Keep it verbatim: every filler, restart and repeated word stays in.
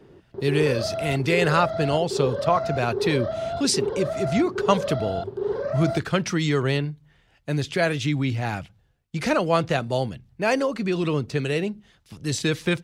It is. And Dan Hoffman also talked about, too, listen, if, if you're comfortable with the country you're in and the strategy we have, you kind of want that moment. Now, I know it can be a little intimidating. This is their fifth